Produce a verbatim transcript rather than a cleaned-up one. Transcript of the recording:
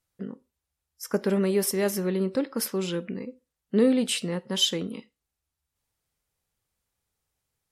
с которым ее связывали не только служебные, но и личные отношения.